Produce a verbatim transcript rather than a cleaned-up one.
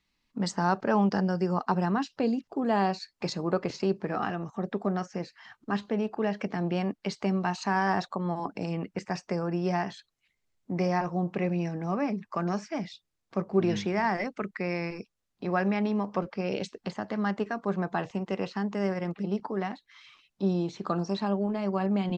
Me estaba preguntando, digo, ¿habrá más películas? Que seguro que sí, pero a lo mejor tú conoces más películas que también estén basadas como en estas teorías de algún premio Nobel. ¿Conoces? Por Mm, curiosidad, ¿eh? Porque igual me animo, porque est- esta temática pues me parece interesante de ver en películas y si conoces alguna, igual me animo.